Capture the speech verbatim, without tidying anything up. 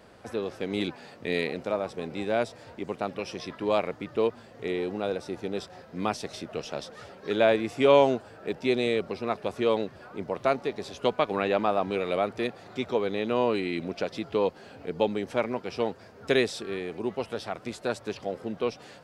Más de doce mil eh, entradas vendidas y por tanto se sitúa, repito, eh, una de las ediciones más exitosas. La edición eh, tiene pues, una actuación importante que se estopa con una llamada muy relevante, Kiko Veneno y Muchachito eh, Bombo Inferno, que son tres eh, grupos, tres artistas, tres conjuntos